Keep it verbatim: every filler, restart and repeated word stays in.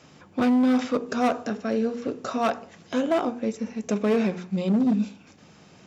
One North food court, Toa Payoh food court, a lot of places have. Toa Payoh have many.